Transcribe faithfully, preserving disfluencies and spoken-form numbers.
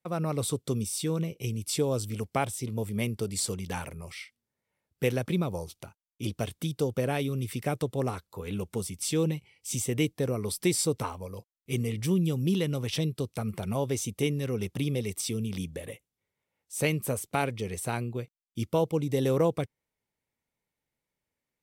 alla sottomissione e iniziò a svilupparsi il movimento di Solidarność. Per la prima volta il Partito Operaio Unificato Polacco e l'opposizione si sedettero allo stesso tavolo e nel giugno millenovecentottantanove si tennero le prime elezioni libere. Senza spargere sangue, i popoli dell'Europa